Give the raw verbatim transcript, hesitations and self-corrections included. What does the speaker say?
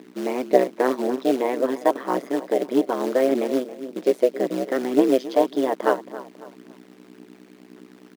मैं डरता हूँ कि मैं वह सब हासिल कर भी पाऊंगा या नहीं, जिसे करने का मैंने निश्चय किया था।